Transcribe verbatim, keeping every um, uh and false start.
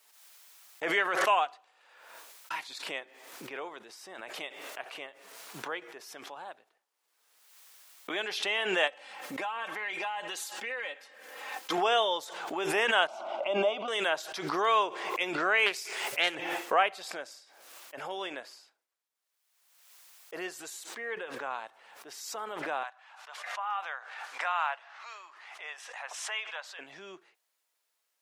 Have you ever thought, I just can't get over this sin. I can't, I can't break this sinful habit. We understand that God, very God, the Spirit, dwells within us, enabling us to grow in grace and righteousness and holiness. It is the Spirit of God, the Son of God, the Father God, who is has saved us and who